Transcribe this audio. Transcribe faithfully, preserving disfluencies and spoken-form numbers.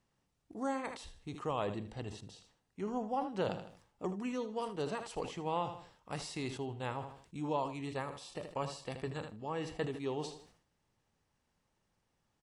"Rat!" he cried in penitence. "You're a wonder, a real wonder, that's what you are. I see it all now. You argued it out step by step in that wise head of yours."